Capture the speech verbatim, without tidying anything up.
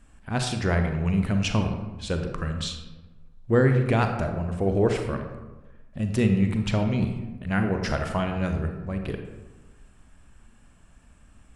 "Ask the dragon when he comes home," said the prince, "where he got that wonderful horse from, and then you can tell me, and I will try to find another like it."